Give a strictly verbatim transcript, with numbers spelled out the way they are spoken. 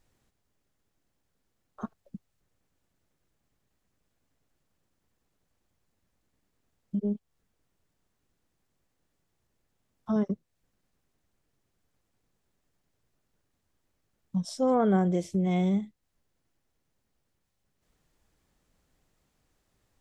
あ、えーはい。あ、そうなんですね。